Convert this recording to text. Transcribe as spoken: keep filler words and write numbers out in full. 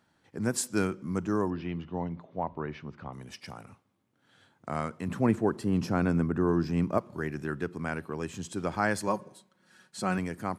And that's the Maduro regime's growing cooperation with Communist China. Uh, in twenty fourteen, China and the Maduro regime upgraded their diplomatic relations to the highest levels, signing a comprehensive